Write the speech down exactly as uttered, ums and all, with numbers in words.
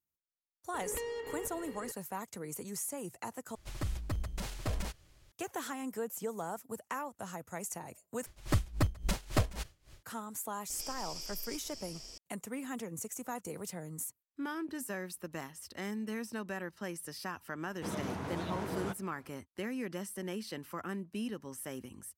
Plus, Quince only works with factories that use safe, ethical... Get the high-end goods you'll love without the high price tag with com slash style for free shipping and three sixty-five day returns. Mom deserves the best, and there's no better place to shop for Mother's Day than Whole Foods Market. They're your destination for unbeatable savings.